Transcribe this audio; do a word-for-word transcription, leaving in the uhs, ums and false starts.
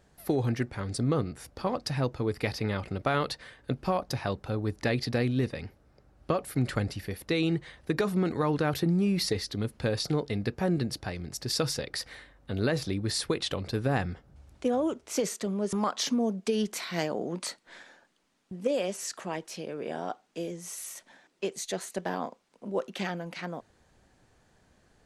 four hundred pounds a month, part to help her with getting out and about and part to help her with day-to-day living. But from twenty fifteen, the government rolled out a new system of personal independence payments to Sussex, and Leslie was switched onto them. The old system was much more detailed. This criteria is, it's just about what you can and cannot